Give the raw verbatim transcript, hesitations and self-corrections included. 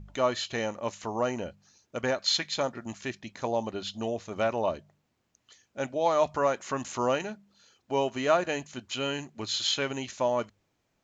ghost town of Farina, about six hundred fifty kilometres north of Adelaide. And why operate from Farina? Well, the eighteenth of June was the seventy-five